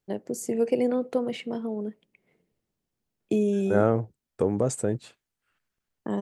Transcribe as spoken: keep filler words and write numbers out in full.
Não é possível que ele não toma chimarrão, né? E. Não, tomo bastante.